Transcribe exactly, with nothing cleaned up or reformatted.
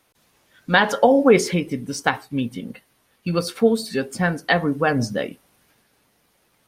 Matt always hated the staff meeting; he was forced to attend every Wednesday.